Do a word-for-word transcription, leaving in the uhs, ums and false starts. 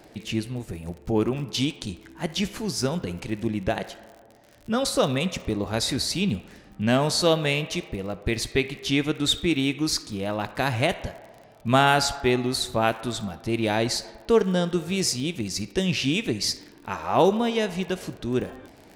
o espiritismo vem opor um dique à difusão da incredulidade, não somente pelo raciocínio, não somente pela perspectiva dos perigos que ela acarreta, mas pelos fatos materiais, tornando visíveis e tangíveis a alma e a vida futura.